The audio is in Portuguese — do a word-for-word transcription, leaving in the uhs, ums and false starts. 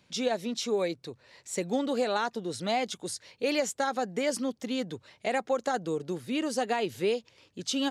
Dia vinte e oito. Segundo o relato dos médicos, ele estava desnutrido, era portador do vírus H I V e tinha